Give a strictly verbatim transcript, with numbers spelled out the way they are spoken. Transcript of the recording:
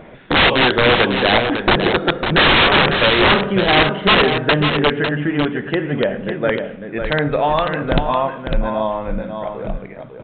twelve years old and deaf. Once you have kids, then you can go trick or treating with your kids again. It, like it turns on and then off and then on and then probably off again.